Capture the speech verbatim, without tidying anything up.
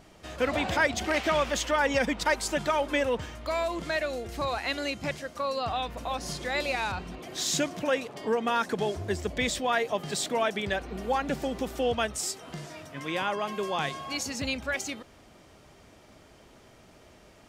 It'll be Paige Greco of Australia who takes the gold medal. Gold medal for Emily Petricola of Australia. Simply remarkable is the best way of describing it. Wonderful performance, and we are underway. This is an impressive